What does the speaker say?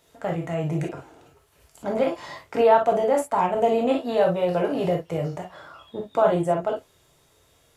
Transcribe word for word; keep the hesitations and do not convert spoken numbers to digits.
ಕರಿತಾ ಇದ್ದೀವಿ. ಅಂದರೆ ಕ್ರಿಯಾಪದದ ಸ್ಥಾನದಲ್ಲಿನೇ ಈ ಅವ್ಯಯಗಳು ಇರುತ್ತೆ ಅಂತ. For example